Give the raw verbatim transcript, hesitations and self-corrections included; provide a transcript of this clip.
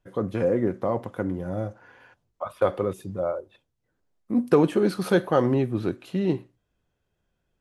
com a Jagger e tal, pra caminhar, passear pela cidade. Então, a última vez que eu saí com amigos aqui.